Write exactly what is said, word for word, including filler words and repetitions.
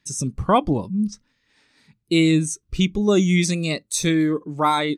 to some problems is people are using it to write